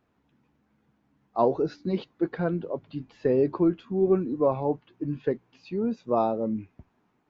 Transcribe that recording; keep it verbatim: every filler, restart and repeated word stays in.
Auch ist nicht bekannt, ob die Zellkulturen überhaupt infektiös waren.